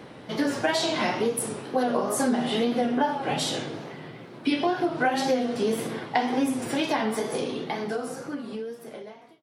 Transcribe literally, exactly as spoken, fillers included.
Toothbrushing habits while also measuring their blood pressure. People who brush their teeth at least three times a day and those who use